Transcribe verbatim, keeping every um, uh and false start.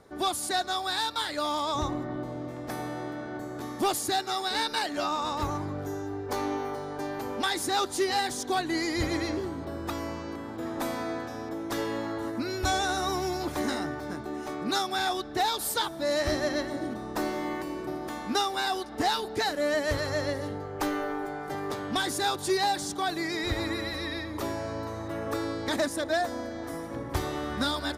Você não é maior, você não é melhor, mas eu te escolhi. Não, não é o teu saber, não é o teu querer, mas eu te escolhi. Quer receber? Não é